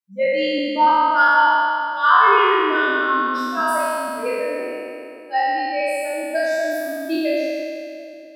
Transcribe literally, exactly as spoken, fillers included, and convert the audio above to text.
यदि विवाहः कारणेन विना अहं विश्वासयितुं प्रयतन्ते तर्हि ते सङ्कर्षम् अङ्गीकरिष्यन्ति।